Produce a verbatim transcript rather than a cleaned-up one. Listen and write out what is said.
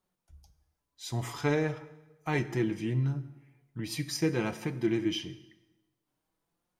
Son frère Æthelwine lui succède à la tête de l'évêché.